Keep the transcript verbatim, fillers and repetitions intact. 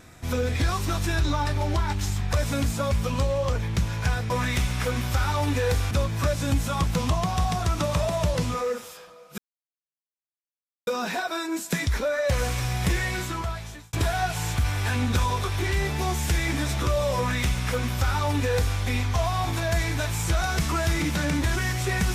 The hills melted like wax, presence of the Lord had confounded the presence of the Lord of the whole earth. The heavens declare His righteousness, and all the people see His glory. Confounded be all they that serve graven images.